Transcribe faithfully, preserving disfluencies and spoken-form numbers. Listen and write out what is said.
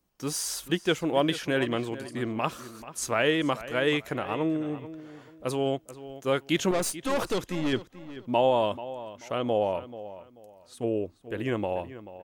das fliegt ja schon ordentlich schnell. Ich meine, so die Mach zwei, Mach drei, keine Ahnung. Also, da geht schon was durch durch die Mauer, Schallmauer. So, Berliner Mauer.